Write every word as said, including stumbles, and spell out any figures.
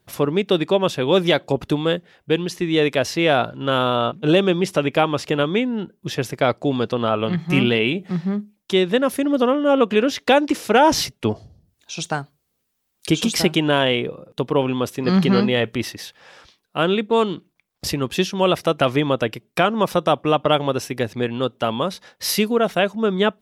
Αφορμή το δικό μας εγώ, διακόπτουμε, μπαίνουμε στη διαδικασία να λέμε εμείς τα δικά μας και να μην ουσιαστικά ακούμε τον άλλον mm-hmm. τι λέει mm-hmm. και δεν αφήνουμε τον άλλον να ολοκληρώσει καν τη φράση του. Σωστά. Και Σωστά. εκεί ξεκινάει το πρόβλημα στην mm-hmm. επικοινωνία επίσης. Αν λοιπόν συνοψίσουμε όλα αυτά τα βήματα και κάνουμε αυτά τα απλά πράγματα στην καθημερινότητά μας, σίγουρα θα έχουμε μια